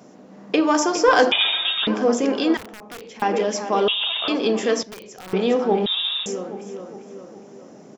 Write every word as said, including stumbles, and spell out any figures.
It was also a imposing inappropriate charges for low interest rates on new home loans.